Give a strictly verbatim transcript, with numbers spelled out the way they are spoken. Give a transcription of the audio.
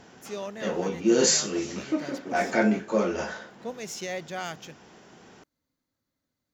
Eh, o Yusrin, I can recall lah. Come si è già